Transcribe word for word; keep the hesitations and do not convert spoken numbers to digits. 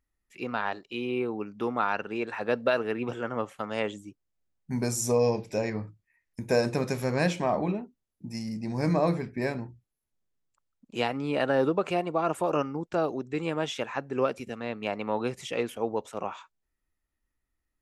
ايه مع الايه والدو مع الري، الحاجات بقى الغريبة اللي انا ما بفهمهاش دي. بالظبط ايوه. انت انت ما تفهمهاش معقولة؟ دي دي مهمة قوي في البيانو. يعني انا يا دوبك يعني بعرف اقرا النوتة والدنيا ماشية لحد دلوقتي تمام، يعني ما واجهتش اي صعوبة بصراحة.